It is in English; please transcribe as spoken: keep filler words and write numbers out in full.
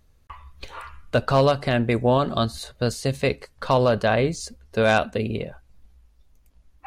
The collar can be worn on specific collar days throughout the year.